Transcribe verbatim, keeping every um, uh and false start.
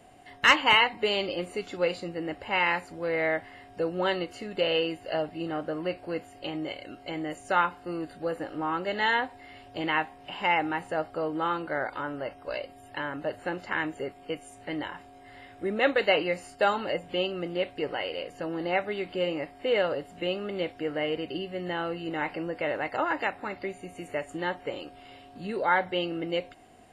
I have been in situations in the past where the one to two days of, you know, the liquids and the, and the soft foods wasn't long enough, and I've had myself go longer on liquids, um, but sometimes it, it's enough. Remember that your stoma is being manipulated, so whenever you're getting a fill, it's being manipulated. Even though, you know, I can look at it like, oh, I got zero point three C C's, that's nothing. You are being manipulated.